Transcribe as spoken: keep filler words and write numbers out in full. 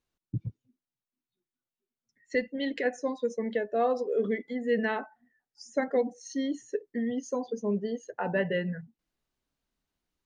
sept mille quatre cent soixante-quatorze rue Iséna, cinquante-six, huit cent soixante-dix à Baden